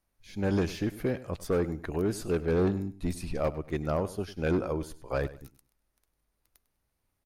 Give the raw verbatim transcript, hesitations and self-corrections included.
Schnelle Schiffe erzeugen größere Wellen, die sich aber genauso schnell ausbreiten.